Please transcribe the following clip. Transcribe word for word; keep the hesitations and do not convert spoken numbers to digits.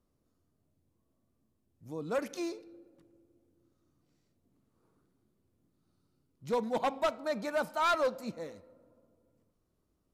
वो लड़की जो मोहब्बत में गिरफ्तार होती है,